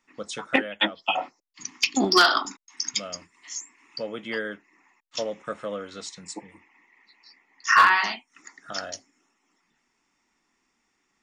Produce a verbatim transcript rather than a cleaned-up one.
What's your cardiac output? Low. Low. What would your total peripheral resistance be? High. High.